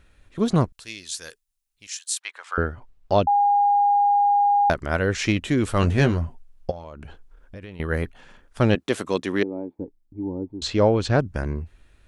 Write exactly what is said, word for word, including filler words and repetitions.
He was not pleased that he should speak of her odd. For that matter, she too found him odd. At any rate, found it difficult to realize that he was as he always had been.